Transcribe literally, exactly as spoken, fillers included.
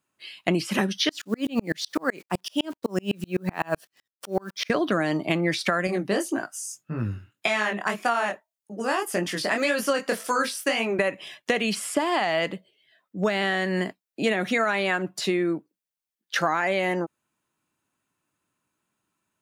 And he said, I was just reading your story. I can't believe you have four children and you're starting a business. Hmm. And I thought, well, that's interesting. I mean, it was like the first thing that, that he said when, you know, here I am to try and